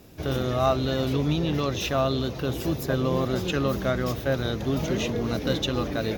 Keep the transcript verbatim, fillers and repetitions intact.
al luminilor și al căsuțelor celor care oferă dulciuri și bunătăți celor care